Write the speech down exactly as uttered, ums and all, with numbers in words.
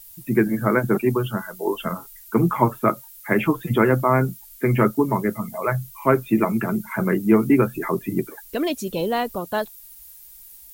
節嘅政策咧，就基本上係冇上去。咁確實係促使咗一班正在觀望嘅朋友咧，開始諗緊係咪要呢個時候置業嘅。咁你自己咧覺得